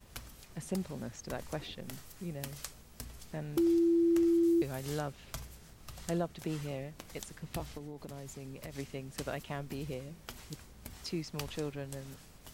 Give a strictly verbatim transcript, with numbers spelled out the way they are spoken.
a simpleness to that question, you know. And I love, I love to be here. It's a kerfuffle organising everything so that I can be here with two small children and